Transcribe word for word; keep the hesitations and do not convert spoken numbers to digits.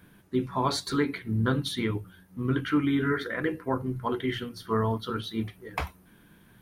The apostolic nuncio, military leaders and important politicians were also received here.